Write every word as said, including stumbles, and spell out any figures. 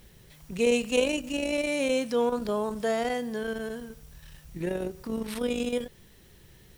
Gué, gué, gué, don, don, daine, le couvrir